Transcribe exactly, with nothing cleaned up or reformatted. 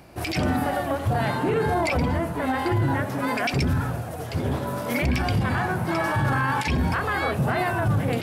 そのコスは ユーフォー を目指した幕になっています。地面の玉の強さは天の岩山の辺